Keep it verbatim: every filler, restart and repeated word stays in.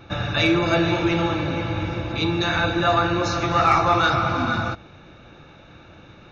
أيها المؤمنون، إن أبلغ النصح وأعظمه